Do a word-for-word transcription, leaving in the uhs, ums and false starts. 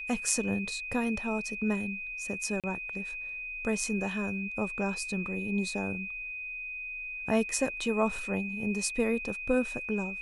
"Excellent, kind-hearted men," said Sir Ratcliffe, pressing the hand of Glastonbury in his own. "I accept your offering in the spirit of perfect love,